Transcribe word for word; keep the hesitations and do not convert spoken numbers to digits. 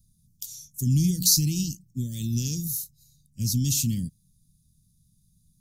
from New York City, where I live, as a missionary.